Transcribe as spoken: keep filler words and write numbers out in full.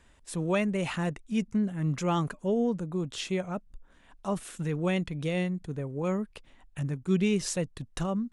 So when they had eaten and drunk all the good cheer up, off they went again to their work, and the goody said to Tom,